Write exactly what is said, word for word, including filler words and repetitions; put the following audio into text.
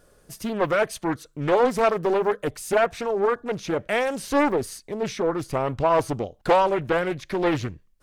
This team of experts knows how to deliver exceptional workmanship and service in the shortest time possible. Call Advantage Collision.